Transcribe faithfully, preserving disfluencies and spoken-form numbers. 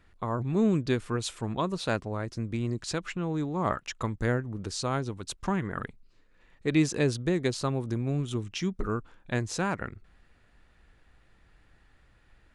Our moon differs from other satellites in being exceptionally large compared with the size of its primary. It is as big as some of the moons of Jupiter and Saturn.